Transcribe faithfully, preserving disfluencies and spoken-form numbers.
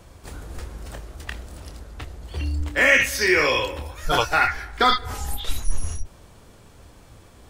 Ezio!